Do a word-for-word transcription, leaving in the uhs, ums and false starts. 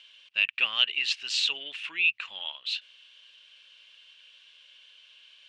that God is the sole free cause,